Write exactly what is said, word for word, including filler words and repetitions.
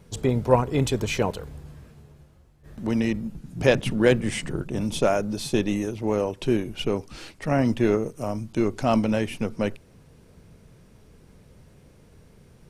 being brought into the shelter. We need pets registered inside the city as well too. So trying to um, do a combination of making